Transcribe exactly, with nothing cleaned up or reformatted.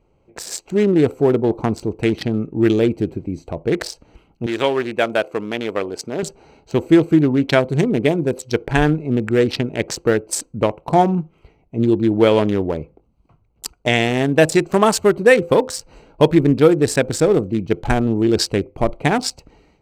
extremely affordable consultation related to these topics. And he's already done that for many of our listeners. So feel free to reach out to him. Again, that's japan immigration experts dot com, and you'll be well on your way. And that's it from us for today, folks. Hope you've enjoyed this episode of the Japan Real Estate Podcast.